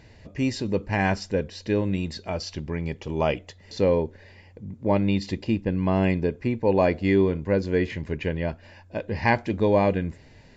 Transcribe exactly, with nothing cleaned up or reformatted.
a piece of the past that still needs us to bring it to light. So one needs to keep in mind that people like you and Preservation Virginia uh, have to go out and